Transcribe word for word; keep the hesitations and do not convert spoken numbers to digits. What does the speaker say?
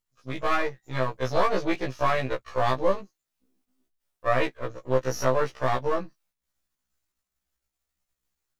we buy, you know, as long as we can find the problem, right, of what the seller's problem,